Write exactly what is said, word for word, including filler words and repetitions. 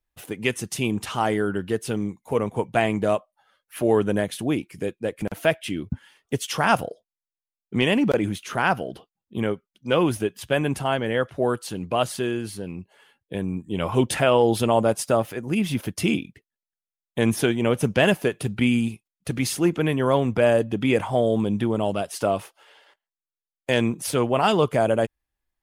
that gets a team tired or gets them quote unquote banged up for the next week that, that can affect you. It's travel. I mean, anybody who's traveled, you know, knows that spending time in airports and buses and, and, you know, hotels and all that stuff, it leaves you fatigued. And so, you know, it's a benefit to be, to be sleeping in your own bed, to be at home and doing all that stuff. And so when I look at it, I